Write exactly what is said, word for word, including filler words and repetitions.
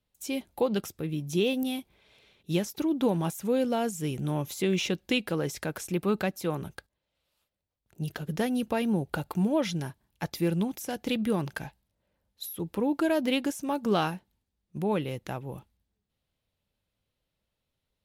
кодекс поведения. Я с трудом освоила азы, но все еще тыкалась, как слепой котенок. Никогда не пойму, как можно отвернуться от ребенка. Супруга Родриго смогла. Более того.